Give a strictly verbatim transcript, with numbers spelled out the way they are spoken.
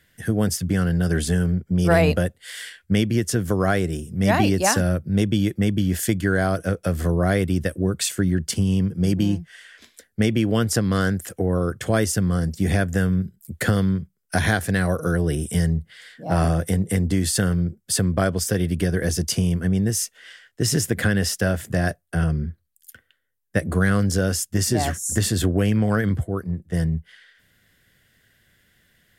who wants to be on another Zoom meeting, right. but maybe it's a variety. Maybe right, it's yeah. uh maybe maybe you figure out a, a variety that works for your team. Maybe mm. maybe once a month or twice a month you have them come a half an hour early and yeah. uh and and do some some Bible study together as a team. I mean, this this is the kind of stuff that um that grounds us. This is yes. this is way more important than